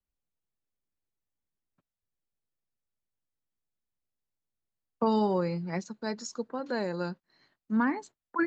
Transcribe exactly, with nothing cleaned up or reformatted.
Foi, essa foi a desculpa dela. Mas por